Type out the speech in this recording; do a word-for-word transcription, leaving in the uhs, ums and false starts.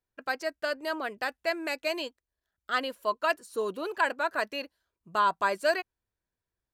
कारपाचे तज्ञ म्हणटात ते मॅकॅनिक, आनी फकत सोदून काडपाखातीर बापायचो रेट